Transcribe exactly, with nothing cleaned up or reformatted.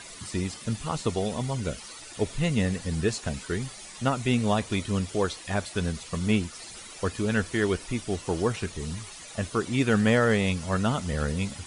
sees impossible among us. Opinion in this country, not being likely to enforce abstinence from meats, or to interfere with people for worshiping, and for either marrying or not marrying